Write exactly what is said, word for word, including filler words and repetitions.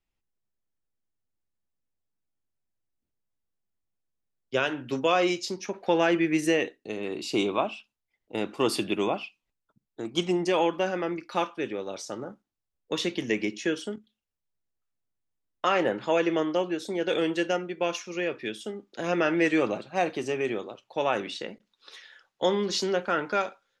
Yani Dubai için çok kolay bir vize e, şeyi var, e, prosedürü var. E, gidince orada hemen bir kart veriyorlar sana. O şekilde geçiyorsun. Aynen havalimanında alıyorsun ya da önceden bir başvuru yapıyorsun. Hemen veriyorlar. Herkese veriyorlar. Kolay bir şey. Onun dışında kanka